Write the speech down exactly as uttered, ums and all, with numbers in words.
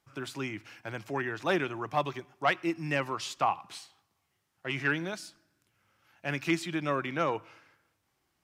their sleeve, and then four years later, the Republican, right? It never stops. Are you hearing this? And in case you didn't already know,